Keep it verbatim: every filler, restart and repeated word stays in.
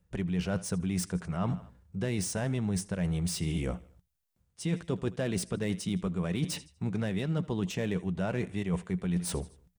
приближаться близко к нам, да и сами мы сторонимся ее. Те, кто пытались подойти и поговорить, мгновенно получали удары веревкой по лицу.